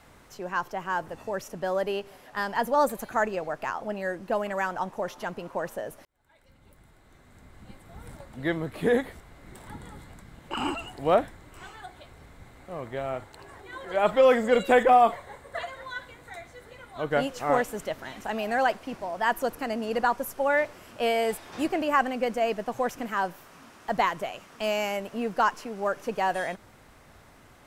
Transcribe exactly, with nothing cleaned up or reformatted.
You have to have the core stability, um, as well as it's a cardio workout when you're going around on course jumping courses. Give him a kick? What? Oh God. I feel like it's gonna take off. Okay. Each course right. is different. I mean, they're like people. That's what's kind of neat about the sport, is you can be having a good day, but the horse can have a bad day, and you've got to work together. And